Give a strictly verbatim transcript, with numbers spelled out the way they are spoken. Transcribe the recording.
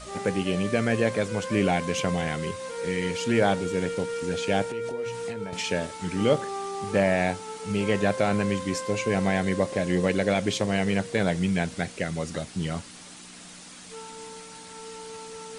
pedig én ide megyek, ez most Lillard és a Miami. És Lillard azért egy top tízes játékos, ennek se örülök, de még egyáltalán nem is biztos, hogy a Miamiba kerül, vagy legalábbis a Miaminak tényleg mindent meg kell mozgatnia.